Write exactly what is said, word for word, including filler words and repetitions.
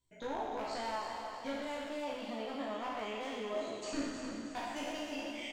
Tú, o sea, yo creo que mis amigos me van a pedir el divorcio. Así.